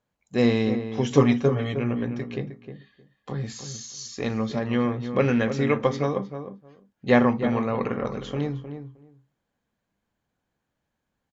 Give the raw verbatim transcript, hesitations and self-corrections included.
De, justo ahorita me vino a la mente que, pues, en los años, bueno, en el siglo pasado, ya rompimos la barrera del sonido.